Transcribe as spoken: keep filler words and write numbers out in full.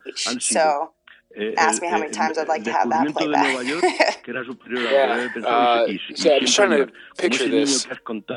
So ask me how many times I'd like to have that playback. yeah, uh, so I'm just trying to picture this.